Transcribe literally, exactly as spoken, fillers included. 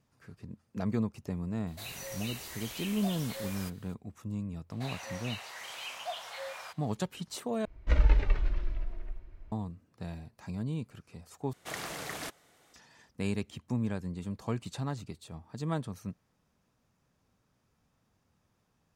그렇게 남겨놓기 때문에 뭔가 되게 찔리는 오늘의 오프닝이었던 것 같은데 뭐 어차피 치워야 어, 네 당연히 그렇게 수고 내일의 기쁨이라든지 좀 덜 귀찮아지겠죠. 하지만 저는